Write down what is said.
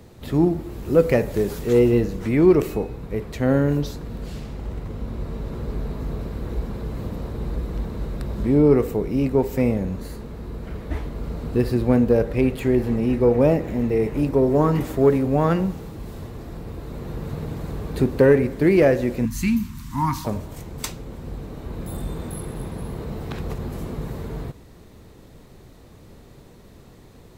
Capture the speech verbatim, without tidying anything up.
To look at this, it is beautiful. It turns beautiful. Eagle fans. This is when the Patriots and the Eagle went, and the Eagle won forty-one to thirty-three, as you can see. Awesome.